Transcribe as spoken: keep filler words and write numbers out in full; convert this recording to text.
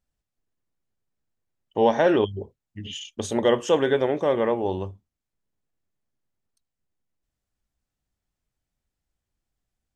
هو حلو، مش بس ما جربتوش قبل كده، ممكن اجربه والله.